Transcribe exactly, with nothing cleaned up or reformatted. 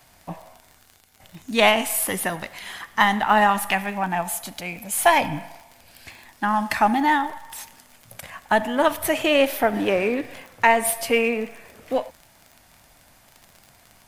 Yes, says Sylvie. And I ask everyone else to do the same. Now I'm coming out. I'd love to hear from you as to what